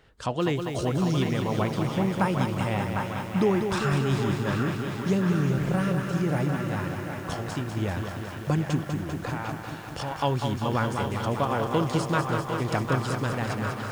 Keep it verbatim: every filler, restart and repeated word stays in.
เขาก็เลยขนหีบเนี่ยมาไว้ที่ห้องใต้ดินแทนโดยภายในหีบนั้นยังมีร่างที่ไร้วิญญาณของซิลเวียบรรจุอยู่ครับพอเอาหีบมาวางเสร็จเนี่ยเขาก็เอาต้นคริสต์มาสนะยังจำต้นคริสต์มาสได้ใช่ไหม